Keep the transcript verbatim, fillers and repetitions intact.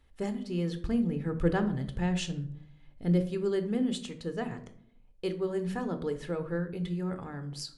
Vanity is plainly her predominant passion, and if you will administer to that, it will infallibly throw her into your arms.